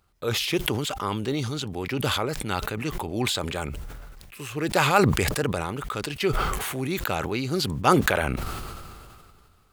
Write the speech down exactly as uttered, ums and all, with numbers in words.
أسۍ چھِ تُہنٛز آمدنی ہٕنٛز موجودٕ حالت ناقابل قبول سمجھان تہٕ صورتحال بہتر بناونہٕ خٲطرٕ چھ فوری کاروٲیی ہٕنٛز منٛگ کران۔